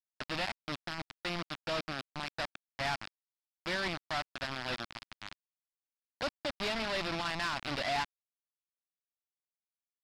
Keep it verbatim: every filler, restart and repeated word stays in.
It actually sounds the same as it does when it's mic'd up with the cabin. Very impressive emulator. Let's put the emulated line out into app.